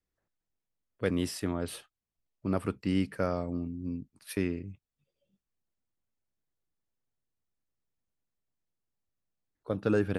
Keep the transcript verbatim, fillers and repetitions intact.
Buenísimo eso. Una frutica, un... Sí. ¿Cuánto es la diferencia?